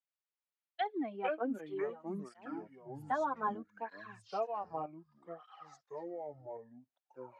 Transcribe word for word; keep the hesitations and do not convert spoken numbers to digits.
Pewnej japońskiej wiosce stała malutka Hashi.